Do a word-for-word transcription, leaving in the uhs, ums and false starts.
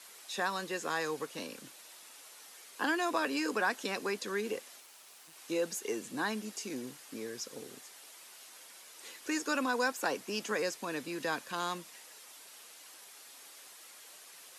Challenges I Overcame. I don't know about you, but I can't wait to read it. Gibbs is ninety-two years old. Please go to my website, the dreas point of view dot com.